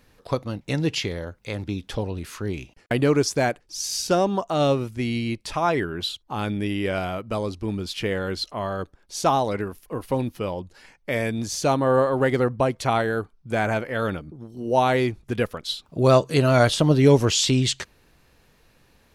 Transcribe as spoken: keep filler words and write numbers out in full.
equipment in the chair and be totally free. I noticed that some of the tires on the uh, Bellas Boomas chairs are solid or, or foam-filled, and some are a regular bike tire that have air in them. Why the difference? Well, in our, some of the overseas